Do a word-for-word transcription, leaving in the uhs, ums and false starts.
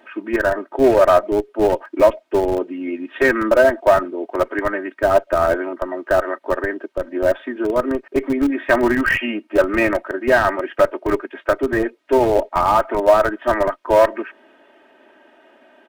subire ancora dopo l'otto di dicembre, quando con la prima nevicata è venuta a mancare la corrente per diversi giorni, e quindi siamo riusciti, almeno crediamo, rispetto a quello che ci è stato detto, a trovare diciamo l'accordo